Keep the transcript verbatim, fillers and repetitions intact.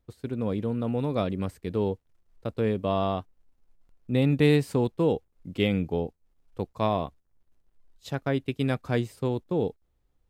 とするのはいろんなものがありますけど、例えば年齢層と言語とか社会的な階層と